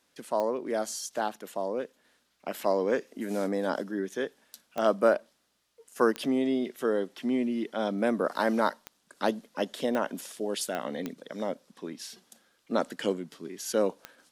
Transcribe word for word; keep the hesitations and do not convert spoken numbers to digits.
to follow it. We ask staff to follow it. I follow it, even though I may not agree with it. Uh, but for a community, for a community uh, member, I'm not, I, I cannot enforce that on anybody. I'm not the police. I'm not the COVID police. So